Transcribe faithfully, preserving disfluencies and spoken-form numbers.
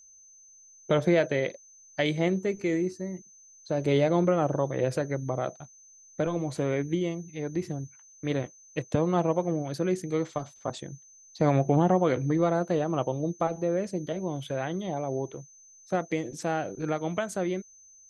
Pero fíjate, hay gente que dice, o sea, que ella compra la ropa, ya sea que es barata, pero como se ve bien, ellos dicen, mire, esta es una ropa como, eso le dicen que es fast fashion. O sea, como con una ropa que es muy barata, ya me la pongo un par de veces ya y cuando se daña ya la boto. O sea, piensa, la compran sabiendo.